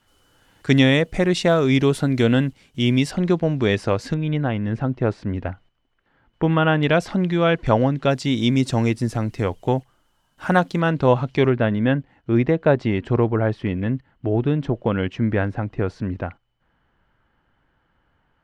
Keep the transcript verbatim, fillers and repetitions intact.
그녀의 페르시아 의로 선교는 이미 선교본부에서 승인이 나 있는 상태였습니다. 뿐만 아니라 선교할 병원까지 이미 정해진 상태였고 한 학기만 더 학교를 다니면 의대까지 졸업을 할 수 있는 모든 조건을 준비한 상태였습니다.